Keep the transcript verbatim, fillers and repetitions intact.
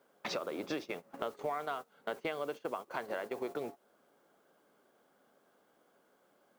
小的一致性，那从而呢，那天鹅的翅膀看起来就会更